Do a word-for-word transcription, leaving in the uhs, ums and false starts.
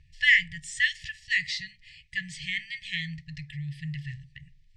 fact that self-reflection comes hand in hand with the growth and development.